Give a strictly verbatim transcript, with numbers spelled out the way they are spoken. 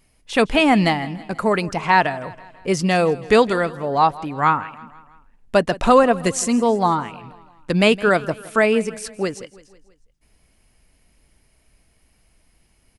Chopin, then, according to Haddo, is no builder of the lofty rhyme, but the poet of the single line, the maker of the phrase exquisite.